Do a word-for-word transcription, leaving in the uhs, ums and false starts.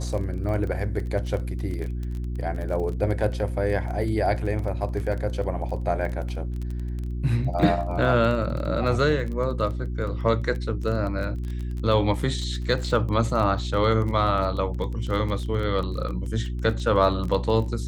اصلا من النوع اللي بحب الكاتشب كتير، يعني لو قدامي كاتشب في اي اي اكله ينفع تحط فيها كاتشب انا بحط عليها كاتشب. آه آه، انا زيك برضه على فكره. الحوار الكاتشب ده يعني لو مفيش كاتشب مثلا على الشاورما، لو باكل شاورما سوري، ولا مفيش كاتشب على البطاطس،